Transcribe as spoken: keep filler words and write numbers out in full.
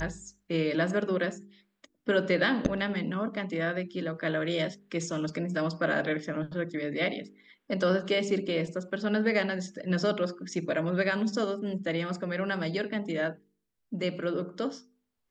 eh, las verduras, pero te dan una menor cantidad de kilocalorías que son los que necesitamos para realizar nuestras actividades diarias. Entonces, quiere decir que estas personas veganas, nosotros, si fuéramos veganos todos, necesitaríamos comer una mayor cantidad de productos